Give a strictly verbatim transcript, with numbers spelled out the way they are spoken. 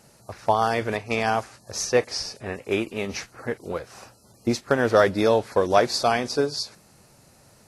a five and a half, a six, and an eight inch print width. These printers are ideal for life sciences,